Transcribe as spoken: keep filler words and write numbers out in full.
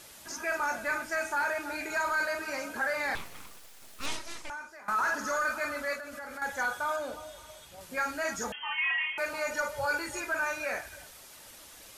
इसके माध्यम से सारे मीडिया वाले भी यहीं खड़े हैं, से हाथ जोड़ के निवेदन करना चाहता हूं कि हमने झुकाने के लिए जो पॉलिसी बनाई है